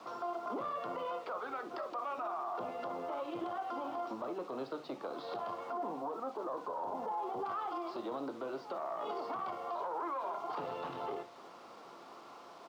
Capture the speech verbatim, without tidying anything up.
¡Cadena catalana! Baila con estas chicas. Vuélvete loco. Se llaman The Better Stars.